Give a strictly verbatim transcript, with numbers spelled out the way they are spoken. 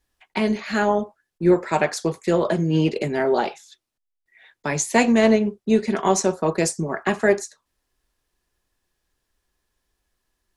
and how your products will fill a need in their life. By segmenting, you can also focus more efforts